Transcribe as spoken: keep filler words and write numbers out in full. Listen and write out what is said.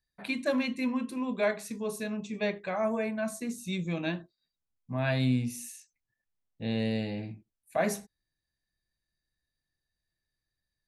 Aqui também tem muito lugar que, se você não tiver carro, é inacessível, né? Mas é, faz